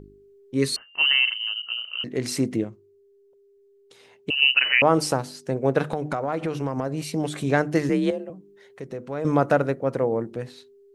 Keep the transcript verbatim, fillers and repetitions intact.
Y eso es el sitio. Y avanzas, te encuentras con caballos mamadísimos gigantes de hielo que te pueden matar de cuatro golpes.